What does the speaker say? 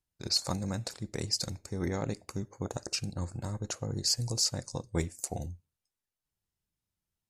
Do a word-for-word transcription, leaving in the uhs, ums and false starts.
It is fundamentally based on periodic pre-production of an arbitrary single-cycle waveform.